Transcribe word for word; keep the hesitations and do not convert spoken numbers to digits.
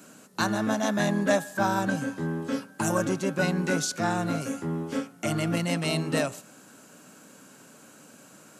Anna mana mende fani, awa di di bende scani, ene mene mende